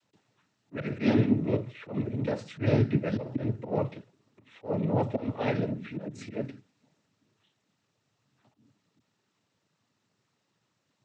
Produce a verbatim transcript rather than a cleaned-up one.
Das Weltwetter wird dort von Northern Ireland finanziert.